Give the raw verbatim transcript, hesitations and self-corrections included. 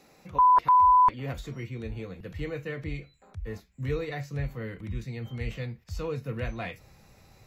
You have superhuman healing. The Pyramid Therapy is really excellent for reducing inflammation. So is the red light.